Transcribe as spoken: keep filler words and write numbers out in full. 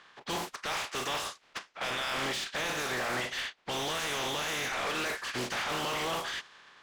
تحت ضغط. انا مش قادر يعني، والله والله هقول لك في امتحان مره